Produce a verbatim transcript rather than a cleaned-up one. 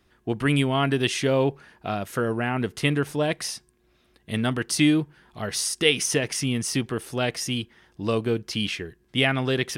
we'll bring you onto the show uh, for a round of Tinderflex. And number two, our Stay Sexy and Super Flexy logoed t-shirt. The analytics